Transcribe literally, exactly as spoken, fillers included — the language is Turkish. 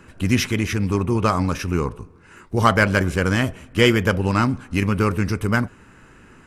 Gidiş gelişin durduğu da anlaşılıyordu. Bu haberler üzerine Geyve'de bulunan yirmi dördüncü Tümen